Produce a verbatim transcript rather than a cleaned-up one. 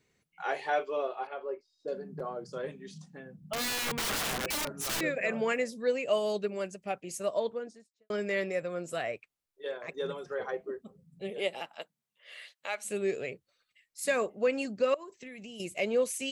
I have uh, I have like seven dogs, so I understand. Oh my God, two, and one is really old, and one's a puppy. So the old one's just chilling there, and the other one's like, yeah, the other one's very hyper. Yeah, absolutely. So when you go through these, and you'll see